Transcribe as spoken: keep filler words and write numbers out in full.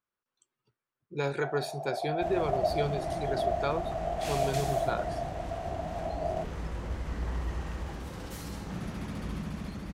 Las representaciones de evaluaciones y resultados son menos usadas.